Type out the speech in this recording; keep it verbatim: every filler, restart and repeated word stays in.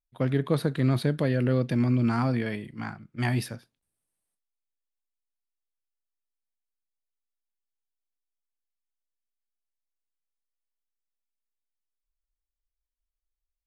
Cualquier cosa que no sepa, ya luego te mando un audio y ma- me avisas.